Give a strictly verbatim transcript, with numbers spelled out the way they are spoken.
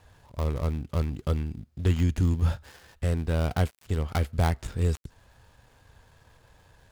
on on on, on the YouTube, and uh, I've you know I've backed his